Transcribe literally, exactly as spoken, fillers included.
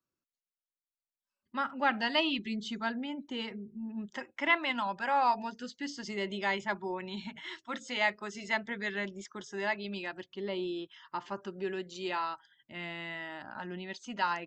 Ma guarda, lei principalmente mm, t- creme no, però molto spesso si dedica ai saponi. Forse è così sempre per il discorso della chimica, perché lei ha fatto biologia eh, all'università